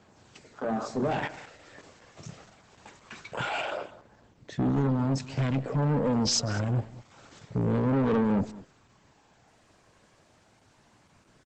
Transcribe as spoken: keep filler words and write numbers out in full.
across the back. Two little ones, catty corner inside, one little one